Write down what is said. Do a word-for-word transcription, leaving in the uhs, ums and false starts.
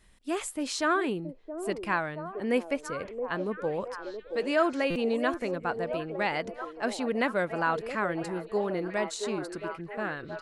Yes, they shine, said Karen, and they fitted and were bought, but the old lady knew nothing about their being red, else she would never have allowed Karen to have gone in red shoes to be confirmed.